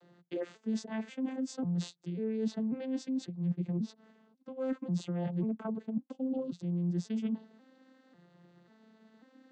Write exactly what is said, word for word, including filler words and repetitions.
If this action had some mysterious and menacing significance, the workmen surrounding the publican paused in indecision.